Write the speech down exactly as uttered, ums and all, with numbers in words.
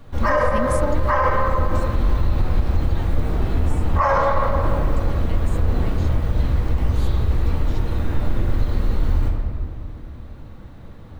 I think so.